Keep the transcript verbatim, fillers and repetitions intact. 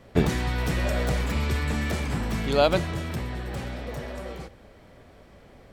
eleven.